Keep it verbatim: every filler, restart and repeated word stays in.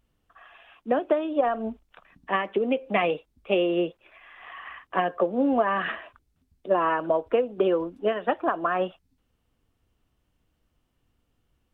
Đối tới um, à, chủ nhật này thì à, cũng à, là một cái điều rất là may.